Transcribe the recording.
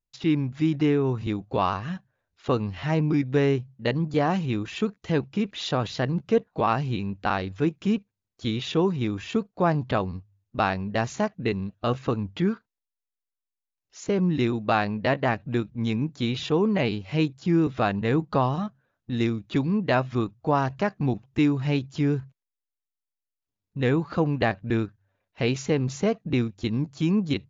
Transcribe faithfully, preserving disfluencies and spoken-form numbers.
Stream video hiệu quả. Phần hai mươi B. Đánh giá hiệu suất theo kíp. So sánh kết quả hiện tại với kíp. Chỉ số hiệu suất quan trọng, bạn đã xác định ở phần trước. Xem liệu bạn đã đạt được những chỉ số này hay chưa và nếu có, liệu chúng đã vượt qua các mục tiêu hay chưa. Nếu không đạt được, hãy xem xét điều chỉnh chiến dịch